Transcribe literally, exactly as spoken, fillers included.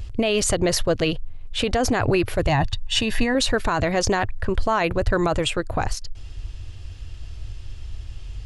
"Nay," said Miss Woodley, "she does not weep for that. She fears her father has not complied with her mother's request."